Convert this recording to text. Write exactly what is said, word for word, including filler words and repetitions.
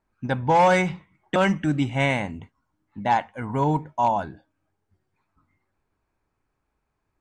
The boy turned to the hand that wrote all.